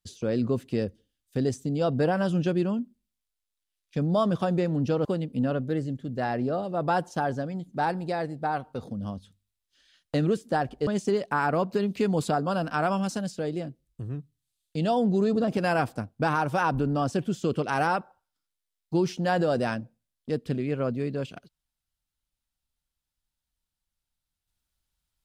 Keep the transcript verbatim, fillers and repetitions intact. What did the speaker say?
اسرائیل گفت که فلسطینیا برن از اونجا بیرون که ما میخوایم بیایم اونجا رو کنیم، اینا رو بریزیم تو دریا و بعد سرزمین برمیگردید برق به خونه هاتون. امروز در ما یه سری اعراب داریم که مسلمانن، عرب هم هستن، اسرائیلی هن. اینا اون گروهی بودن که نرفتن، به حرف عبدالناصر تو صوت العرب گوش ندادن. یه تلویزیون رادیویی داشت